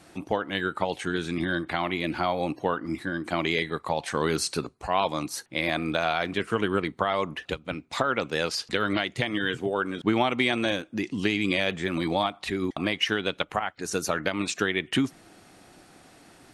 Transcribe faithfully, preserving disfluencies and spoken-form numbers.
important agriculture is in Huron County and how important Huron County agriculture is to the province. And uh, I'm just really, really proud to have been part of this. During my tenure as warden, we want to be on the, the leading edge, and we want to make sure that the practices are demonstrated to